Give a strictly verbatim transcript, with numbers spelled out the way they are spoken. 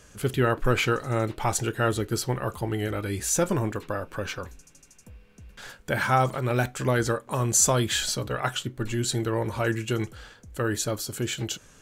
fifty bar pressure, and passenger cars like this one are coming in at a seven hundred bar pressure. They have an electrolyzer on site, so they're actually producing their own hydrogen, very self-sufficient.